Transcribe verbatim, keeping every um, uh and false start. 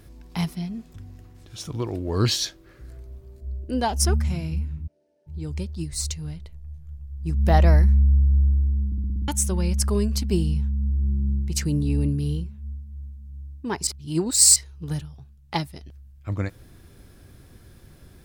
Evan? Just a little worse. That's okay. You'll get used to it. You better. That's the way it's going to be. Between you and me. My use, little Evan. I'm gonna...